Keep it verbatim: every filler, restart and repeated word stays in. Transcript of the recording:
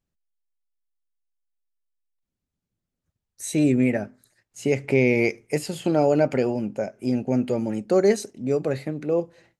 Sí, mira, si es que esa es una buena pregunta. Y en cuanto a monitores, yo, por ejemplo,